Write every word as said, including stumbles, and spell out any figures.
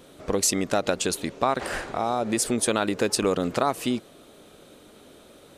Proximitatea acestui parc, a disfuncționalităților în trafic,